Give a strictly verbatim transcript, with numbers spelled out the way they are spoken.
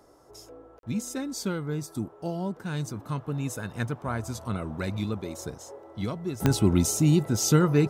We send surveys to all kinds of companies and enterprises on a regular basis. Your business will receive the survey